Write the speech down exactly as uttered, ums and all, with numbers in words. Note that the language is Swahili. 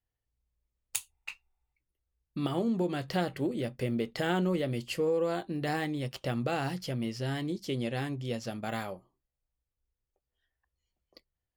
Maumbo matatu ya pembe tano yamechorwa ndani ya kitambaa cha mezani chenye rangi ya zambarau.